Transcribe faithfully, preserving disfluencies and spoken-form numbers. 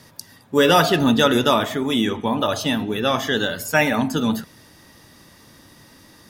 轨道系统交流道是位于广岛县尾道市的三洋自动车